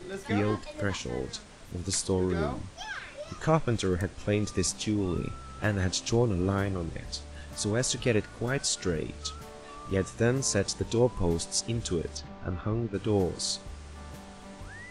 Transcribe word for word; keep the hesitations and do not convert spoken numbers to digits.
the oak threshold of the storeroom. The carpenter had planed this duly and had drawn a line on it, so as to get it quite straight. He had then set the doorposts into it and hung the doors.